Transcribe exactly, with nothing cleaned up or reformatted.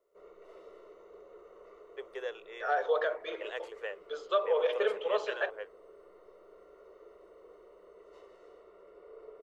كده الايه آه هو كان بي... الاكل فعلا بالظبط، هو بيحترم تراث الاكل.